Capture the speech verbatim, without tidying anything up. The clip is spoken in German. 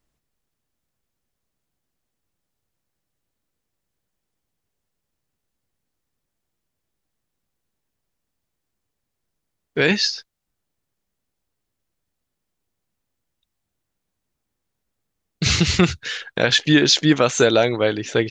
Echt? Ja, Spiel, Spiel war sehr langweilig, sag ich.